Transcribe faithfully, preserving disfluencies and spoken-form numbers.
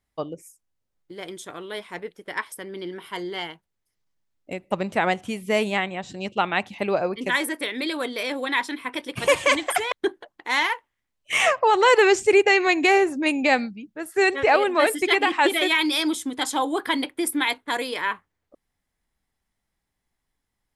خالص. لا ان شاء الله يا حبيبتي، ده احسن من المحلات. إيه، طب انت عملتيه ازاي يعني عشان يطلع معاكي حلو قوي انت كده؟ عايزه تعملي ولا ايه؟ هو انا عشان حكيت لك فتحت نفسي؟ اه. والله انا بشتريه دايما جاهز من جنبي، بس انت طب إيه؟ اول ما بس قلتي كده شكلك كده حسيت. يعني ايه، مش متشوقه انك تسمع الطريقه.